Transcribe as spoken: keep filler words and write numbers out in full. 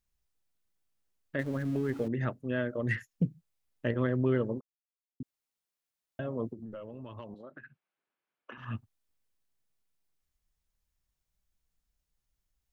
hai không hai không còn đi học nha, còn hai không hai không là vẫn mà cuộc đời vẫn màu hồng á.